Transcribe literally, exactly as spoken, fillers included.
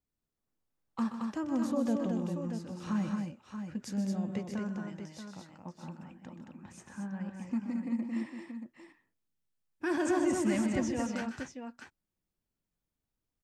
あ、多分そうだと思います。はい。普通の別のやつしかわかんないと思います。はい。あ、そうですね。私は。私は。